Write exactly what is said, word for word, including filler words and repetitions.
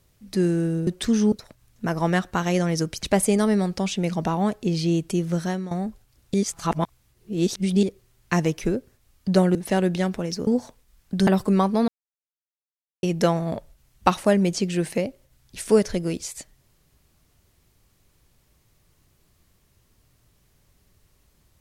de toujours. Ma grand-mère, pareil, dans les hôpitaux. Je passais énormément de temps chez mes grands-parents et j'ai été vraiment extrêmement et avec eux dans le faire le bien pour les autres. Alors que maintenant, et dans parfois le métier que je fais, il faut être égoïste.